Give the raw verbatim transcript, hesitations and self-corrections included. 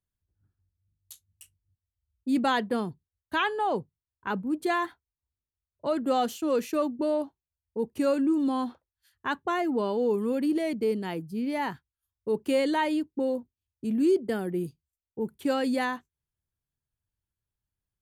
Ìbàdàn, Kánò, Àbújá, Odò Ọ̀ṣun-Òṣogbo, Òkè-Olúmọ, apá ìwọ̀-oòrùn orílẹ̀-èdè Nàìjíríà, Òkè Láípo, ìlú Ìdànrè, Òkè Ọya.